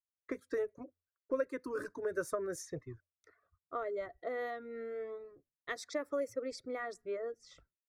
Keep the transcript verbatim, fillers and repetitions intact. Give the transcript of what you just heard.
O que é que tu tens, qual é que é a tua recomendação nesse sentido? Olha, hum, acho que já falei sobre isto milhares de vezes,